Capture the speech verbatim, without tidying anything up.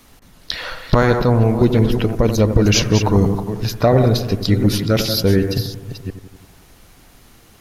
Поэтому мы будем выступать за более широкую представленность таких государств в Совете.